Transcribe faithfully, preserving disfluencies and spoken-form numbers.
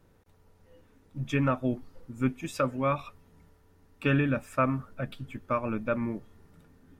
Gennaro, veux-tu savoir quelle est la femme à qui tu parles d'amour ?